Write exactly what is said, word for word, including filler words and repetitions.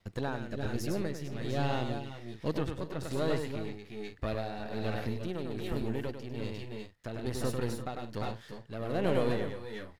Atlanta, porque si vos me decís Miami, otros, otras ciudades que, que para el argentino y el futbolero tiene tal vez otro impacto, la verdad no lo veo.